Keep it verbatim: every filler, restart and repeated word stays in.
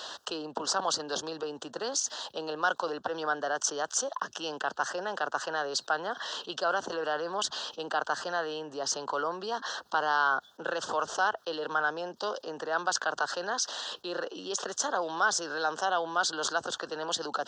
que impulsamos en dos mil veintitrés en el marco del Premio Mandarache Yache, aquí en Cartagena, en Cartagena de España, y que ahora celebraremos en Cartagena de Indias, en Colombia, para reforzar el hermanamiento entre ambas Cartagenas y, y estrechar aún más y relanzar aún más los lazos que tenemos educativos